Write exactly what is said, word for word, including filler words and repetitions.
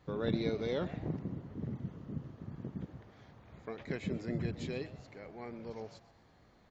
radio there. Front cushion's in good shape. It's got one little